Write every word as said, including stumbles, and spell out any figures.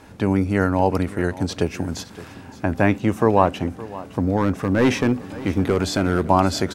doing here in Albany for your constituents. And thank you for watching. For more information, you can go to Senator Bonasic's